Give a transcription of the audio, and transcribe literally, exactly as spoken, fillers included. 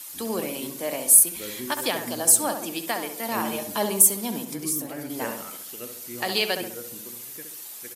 culture e interessi, affianca la sua attività letteraria all'insegnamento di storia dell'arte. Allieva di